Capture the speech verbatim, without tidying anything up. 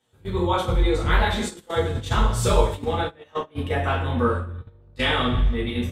people who watch my videos aren't actually subscribed to the channel. So if you want to help me get that number down, maybe